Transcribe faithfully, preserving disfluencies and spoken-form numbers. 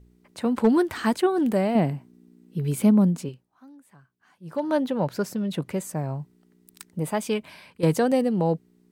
전 봄은 다 좋은데 이 미세먼지, 황사 이것만 좀 없었으면 좋겠어요. 근데 사실 예전에는 뭐